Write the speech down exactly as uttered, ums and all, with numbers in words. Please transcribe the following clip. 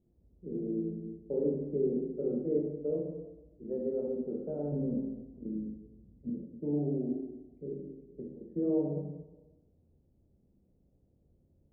eh, por este proyecto que ya lleva muchos años eh, en su eh, ejecución.